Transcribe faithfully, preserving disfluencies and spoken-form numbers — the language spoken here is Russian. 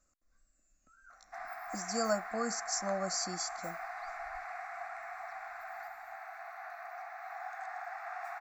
сделай поиск снова сиськи